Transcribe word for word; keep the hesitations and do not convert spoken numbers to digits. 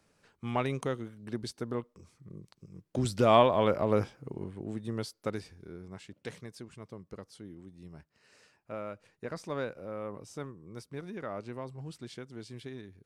malinko, jako kdybyste byl kus dál, ale, ale uvidíme, tady naši technici už na tom pracují, uvidíme. Jaroslave, jsem nesmírně rád, že vás mohu slyšet, věřím, že i